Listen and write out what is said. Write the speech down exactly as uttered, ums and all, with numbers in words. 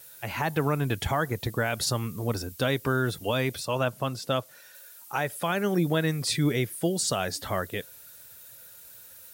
I had to run into Target to grab some, what is it, diapers, wipes, all that fun stuff. I finally went into a full-size Target.